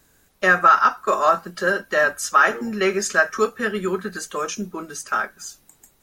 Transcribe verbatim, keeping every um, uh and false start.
Er war Abgeordneter der zweiten Legislaturperiode des Deutschen Bundestages.